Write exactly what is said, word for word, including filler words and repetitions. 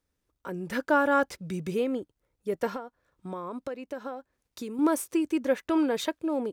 अन्धकारात् बिभेमि, यतः मां परितः किम् अस्तीति द्रष्टुं न शक्नोमि।